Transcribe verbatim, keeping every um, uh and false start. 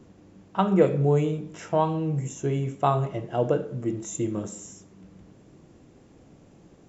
Ang Yoke Mooi Chuang Hsueh Fang and Albert Winsemius